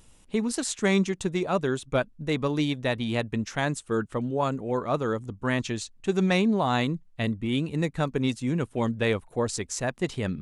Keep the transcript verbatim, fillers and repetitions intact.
He was a stranger to the others, but they believed that he had been transferred from one or other of the branches to the main line, and being in the company's uniform, they of course accepted him.